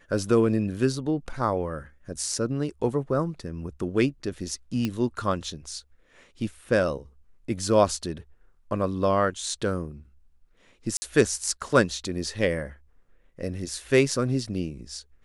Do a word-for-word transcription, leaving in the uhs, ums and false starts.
as though an invisible power had suddenly overwhelmed him with the weight of his evil conscience. He fell, exhausted, on a large stone, his fists clenched in his hair, and his face on his knees,